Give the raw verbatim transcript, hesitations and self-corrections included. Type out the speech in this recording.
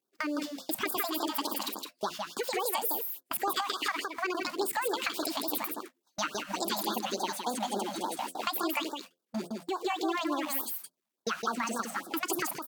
Um, it's constantly yeah, yeah. You can resources. Of course, I have a one on one scoring their content as well. So. Yeah, yeah. Like it's like it's like ultimate and then it's like I stand great. You're you're ignoring your resource. Yeah, yeah. As much as possible. As much as possible.